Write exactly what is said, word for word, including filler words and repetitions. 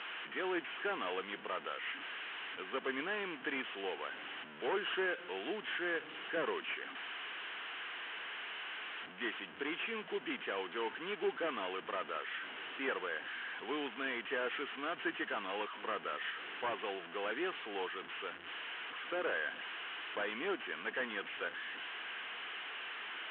делать каналами продаж. Запоминаем три слова: больше, лучше, короче. десять причин купить аудиокнигу «Каналы продаж». Первое. Вы узнаете о шестнадцати каналах продаж. Пазл в голове сложится. Вторая. Поймете, наконец-то,